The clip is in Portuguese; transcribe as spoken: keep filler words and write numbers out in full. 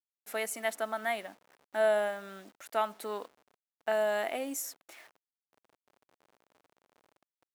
foi assim desta maneira. Uh, portanto, uh, é isso.